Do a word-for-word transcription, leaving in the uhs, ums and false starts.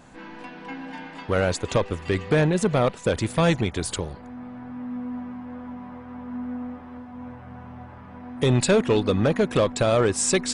whereas the top of Big Ben is about thirty-five meters tall. In total, the Mecca Clock Tower is six